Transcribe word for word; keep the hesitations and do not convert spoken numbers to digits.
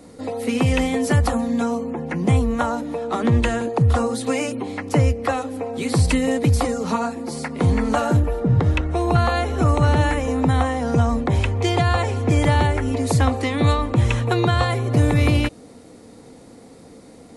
Feelings I don't know the name of, under clothes we take off. Used to be two hearts in love. Why, why am I alone? Did I, did I do something wrong? Am I the real?